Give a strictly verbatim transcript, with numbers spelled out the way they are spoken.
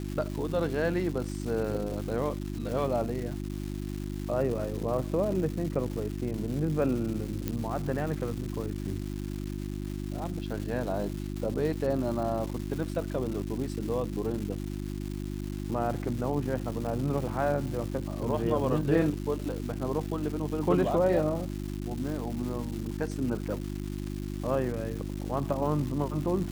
لا كودر غالي بس آه، لا يعلى لا يعلى عليه يعني. ايوه ايوه، بس هو الاتنين كانوا كويسين بالنسبه للمعدل يعني، كانوا الاتنين كويسين. يا عم شغال عادي. طب ايه تاني؟ انا كنت نفسي اركب الاتوبيس اللي هو الدورين ده. ما ركبناهوش، احنا كنا عايزين نروح لحد مكتبة رحنا مرتين، كل احنا بنروح كل فين وفين كل شويه اه وبنكسل نركبه. ايوه ايوه، وانت وانت ما انت قلت